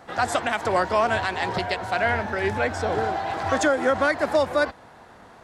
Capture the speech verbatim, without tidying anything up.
That's something I have to work on and, and keep getting fitter and improve, like, so. But you're, you're back to full fit?